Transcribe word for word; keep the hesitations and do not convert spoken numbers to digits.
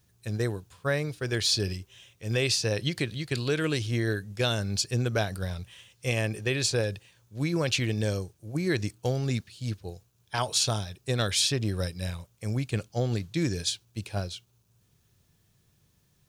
and they were praying for their city. And they said, you could you could literally hear guns in the background. And they just said, we want you to know we are the only people outside in our city right now. And we can only do this because